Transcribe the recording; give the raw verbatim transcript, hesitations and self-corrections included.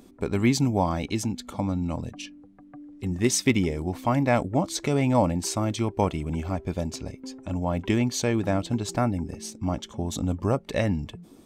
but the reason why isn't common knowledge. In this video, we'll find out what's going on inside your body when you hyperventilate, and why doing so without understanding this might cause an abrupt end